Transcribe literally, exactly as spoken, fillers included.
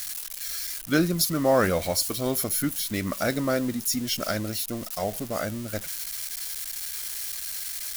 Williams Memorial Hospital verfügt neben allgemeinmedizinischen Einrichtungen auch über einen Rettungsdienst.